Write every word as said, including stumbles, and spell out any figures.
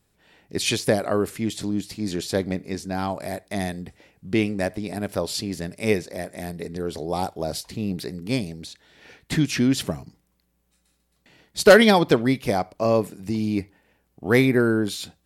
It's just that our Refuse to Lose teaser segment is now at end, being that the N F L season is at end and there is a lot less teams and games to choose from. Starting out with the recap of the Raiders